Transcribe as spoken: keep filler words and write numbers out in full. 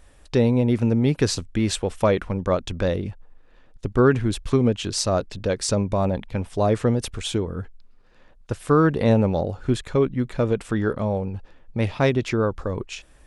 Sting and even the meekest of beasts will fight when brought to bay. The bird whose plumage is sought to deck some bonnet can fly from its pursuer. The furred animal, whose coat you covet for your own, may hide at your approach.